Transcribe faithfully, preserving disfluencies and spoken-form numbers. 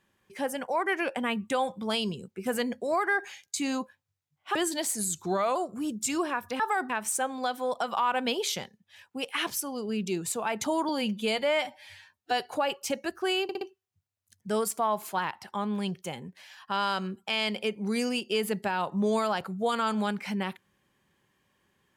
Because in order to, and I don't blame you, because in order to have businesses grow, we do have to have our have some level of automation. We absolutely do. So I totally get it, but quite typically, those fall flat on LinkedIn. Um, and it really is about more like one-on-one connect.